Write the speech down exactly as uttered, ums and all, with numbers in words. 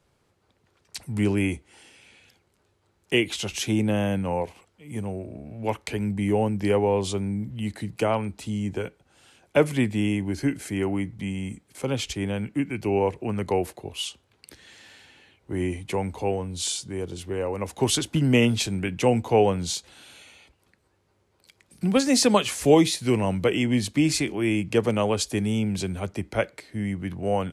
really extra training or, you know, working beyond the hours, and you could guarantee that every day, without fail, we'd be finished training, out the door, on the golf course, with John Collins there as well. And of course, it's been mentioned, but John Collins wasn't he so much foisted on him, but he was basically given a list of names and had to pick who he would want.